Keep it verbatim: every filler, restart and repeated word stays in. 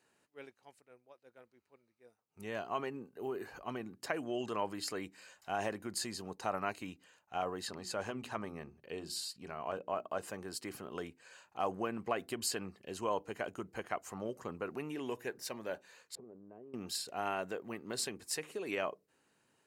really confident in what they're going to be putting together. Yeah, I mean, I mean, Tay Walden obviously uh, had a good season with Taranaki uh, recently, so him coming in is, you know, I, I, I think is definitely a win. Blake Gibson as well, pick up a good pickup from Auckland. But when you look at some of the some of the names uh, that went missing, particularly out